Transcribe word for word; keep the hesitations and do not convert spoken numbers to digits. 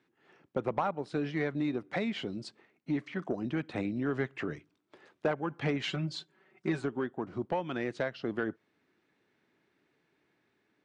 But the Bible says you have need of patience if you're going to attain your victory. That word patience is the Greek word hupomene. It's actually very